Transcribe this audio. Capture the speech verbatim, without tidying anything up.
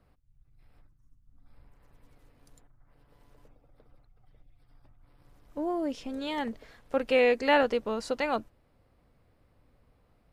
Uy, genial. Porque, claro, tipo, yo tengo